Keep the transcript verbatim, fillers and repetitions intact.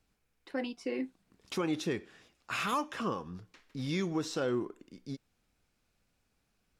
twenty-two. twenty-two. How come you were so...